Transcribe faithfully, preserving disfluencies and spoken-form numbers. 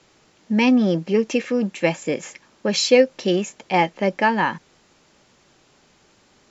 Many beautiful dresses were showcased at the gala.